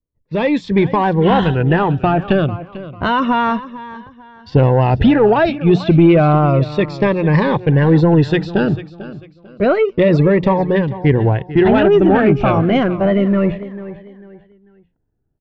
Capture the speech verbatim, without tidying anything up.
I used to be five eleven, and now I'm five ten. Uh-huh. So, uh, Peter White used to be, uh, six ten and a half, and now he's only six ten. Really? Yeah, he's a very tall man, Peter White. Peter I White know he's the a very tall show. man, but I didn't know he...